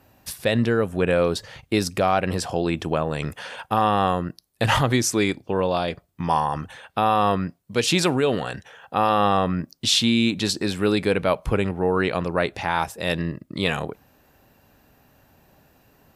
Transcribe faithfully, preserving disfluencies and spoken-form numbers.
fender of widows is God in his holy dwelling. Um, and obviously Lorelai, mom. Um, but she's a real one. Um, she just is really good about putting Rory on the right path. And, you know,